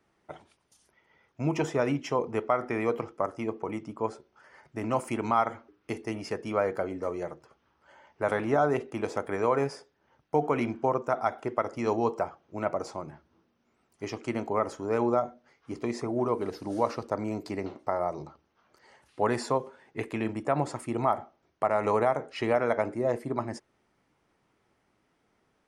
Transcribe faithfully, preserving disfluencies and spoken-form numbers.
Mucho se ha dicho de parte de otros partidos políticos de no firmar esta iniciativa de cabildo abierto. La realidad es que a los acreedores poco le importa a qué partido vota una persona. Ellos quieren cobrar su deuda y estoy seguro que los uruguayos también quieren pagarla. Por eso es que lo invitamos a firmar para lograr llegar a la cantidad de firmas necesarias.